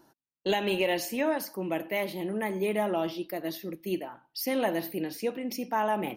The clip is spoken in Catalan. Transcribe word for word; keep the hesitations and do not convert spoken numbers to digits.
L'emigració es converteix en una llera lògica de sortida, sent la destinació principal Amèrica.